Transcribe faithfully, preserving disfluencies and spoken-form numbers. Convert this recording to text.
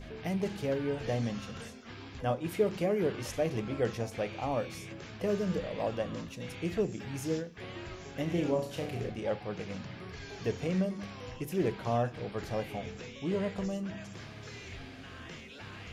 and the carrier dimensions. Now if your carrier is slightly bigger just like ours, tell them the allowed dimensions, it will be easier and they won't check it at the airport again. The payment is with a card over telephone. We recommend